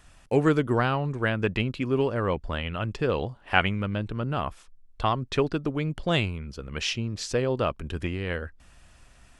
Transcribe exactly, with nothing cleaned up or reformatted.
Over the ground ran the dainty little aeroplane until, having momentum enough, Tom tilted the wing planes and the machine sailed up into the air.